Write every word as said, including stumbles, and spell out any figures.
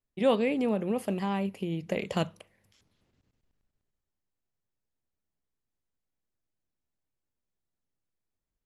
Ý được ấy, nhưng mà đúng là phần hai thì tệ thật.